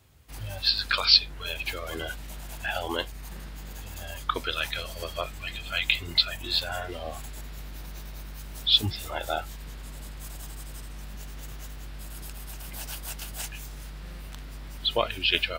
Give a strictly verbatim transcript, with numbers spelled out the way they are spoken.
Yeah, this is a classic way of drawing a, a helmet. Uh, it could be like a, like a Viking type design or something like that. So what I usually draw